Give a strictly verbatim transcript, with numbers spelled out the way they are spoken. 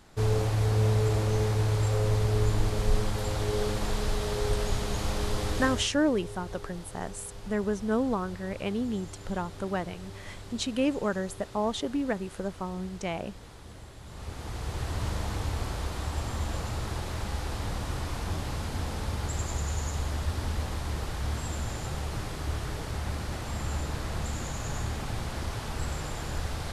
Now surely, thought the princess, there was no longer any need to put off the wedding, and she gave orders that all should be ready for the following day.